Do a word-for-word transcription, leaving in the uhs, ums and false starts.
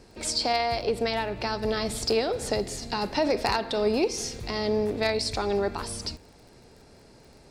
This chair is made out of galvanised steel, so it's uh, perfect for outdoor use and very strong and robust.